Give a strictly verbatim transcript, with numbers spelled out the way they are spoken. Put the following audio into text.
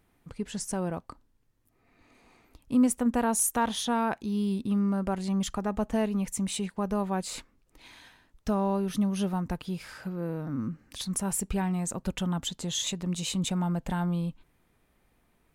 póki przez cały rok. Im jestem teraz starsza i im bardziej mi szkoda baterii, nie chcę mi się ich ładować, to już nie używam takich, zresztą cała sypialnia jest otoczona przecież siedemdziesięcioma metrami